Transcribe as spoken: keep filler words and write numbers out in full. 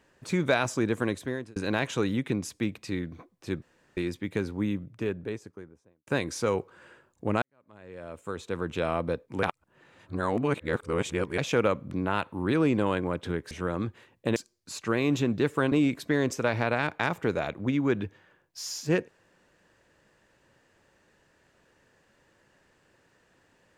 two vastly different experiences. And actually, you can speak to to these because we did basically the same thing. So when I got my uh, first ever job at I showed up not really knowing what to expect, and it's strange and different the experience that I had a- after that. We would sit